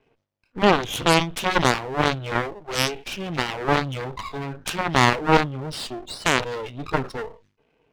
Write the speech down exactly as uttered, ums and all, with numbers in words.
陆村芝麻蜗牛为芝麻蜗牛科芝麻蜗牛属下的一个种。